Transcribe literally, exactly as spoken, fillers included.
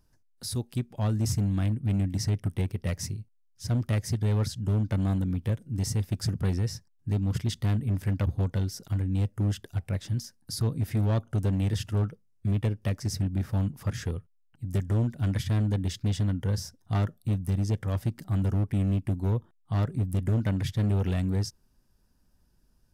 So keep all this in mind when you decide to take a taxi. Some taxi drivers don't turn on the meter, they say fixed prices. They mostly stand in front of hotels and near tourist attractions. So if you walk to the nearest road, meter taxis will be found for sure. If they don't understand the destination address, or if there is a traffic on the route you need to go, or if they don't understand your language,